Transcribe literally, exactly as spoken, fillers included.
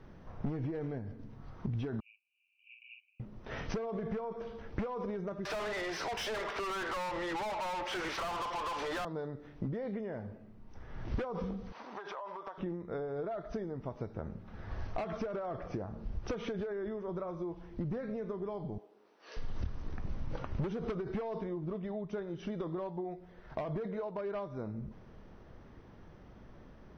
Nie wiemy, gdzie go. Co robi Piotr? Piotr jest napisany, jest uczniem, który go miłował, czyli prawdopodobnie Janem. Biegnie. Piotr, wiecie, on był takim e, reakcyjnym facetem. Akcja, reakcja. Coś się dzieje już od razu i biegnie do grobu. Wyszedł wtedy Piotr i drugi uczeń i szli do grobu, a biegli obaj razem.